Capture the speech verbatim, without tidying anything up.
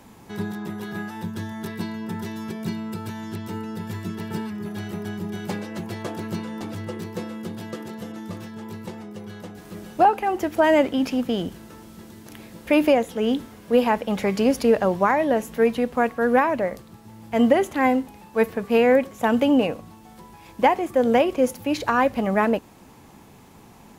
Welcome to Planet E T V. Previously, we have introduced you a wireless three G portable router, and this time we've prepared something new. That is the latest fisheye panoramic.